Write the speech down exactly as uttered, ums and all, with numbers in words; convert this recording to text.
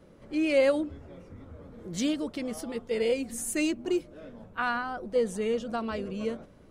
E eu digo que me submeterei sempre ao desejo da maioria